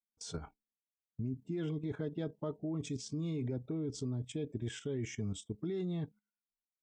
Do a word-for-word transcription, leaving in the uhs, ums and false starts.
Мятежники хотят покончить с ней и готовятся начать решающее наступление